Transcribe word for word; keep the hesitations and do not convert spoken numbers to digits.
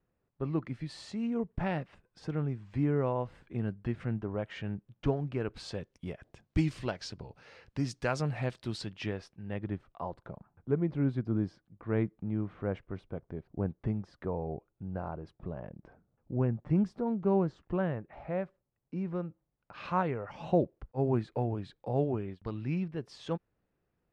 But look, if you see your path suddenly veer off in a different direction, don't get upset yet. Be flexible. This doesn't have to suggest negative outcome. Let me introduce you to this great new fresh perspective when things go not as planned. When things don't go as planned, have even higher hope. Always, always, always believe that some